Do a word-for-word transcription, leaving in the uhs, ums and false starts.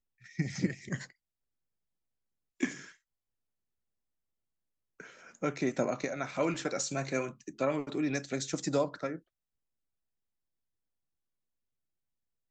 اوكي طب اوكي انا هحاول شويه اسماء كده وانت- طالما بتقولي نتفليكس، شفتي دارك طيب؟